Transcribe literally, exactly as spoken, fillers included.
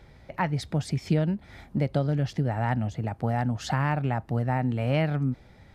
a disposición de todos los ciudadanos y la puedan usar, la puedan leer.